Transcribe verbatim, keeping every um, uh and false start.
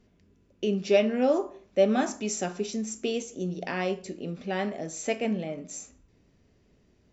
In general, there must be sufficient space in the eye to implant a second lens.